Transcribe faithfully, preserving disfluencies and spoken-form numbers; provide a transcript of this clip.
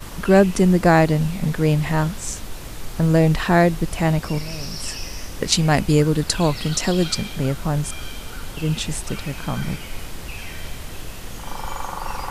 grubbed in the garden and greenhouse, and learned hard botanical names, that she might be able to talk intelligently upon what interested her comrade.